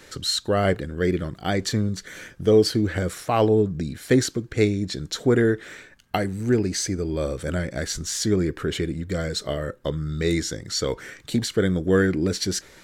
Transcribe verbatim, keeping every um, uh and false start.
subscribed and rated on iTunes. Those who have followed the Facebook page and Twitter, I really see the love, and I, I sincerely appreciate it. You guys are amazing. So keep spreading the word. Let's just